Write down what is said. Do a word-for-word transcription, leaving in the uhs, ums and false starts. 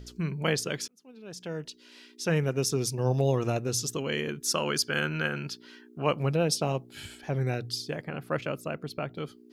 Hmm, wait a sec. Since when did I start saying that this is normal or that this is the way it's always been? And what when did I stop having that yeah kind of fresh outside perspective?